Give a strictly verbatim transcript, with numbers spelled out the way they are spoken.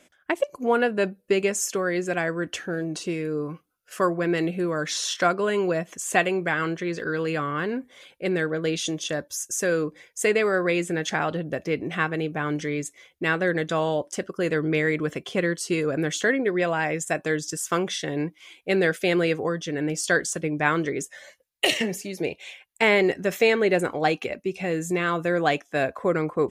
I think one of the biggest stories that I return to for women who are struggling with setting boundaries early on in their relationships. So say they were raised in a childhood that didn't have any boundaries. Now they're an adult. Typically they're married with a kid or two, and they're starting to realize that there's dysfunction in their family of origin, and they start setting boundaries. Excuse me. And the family doesn't like it because now they're like the quote unquote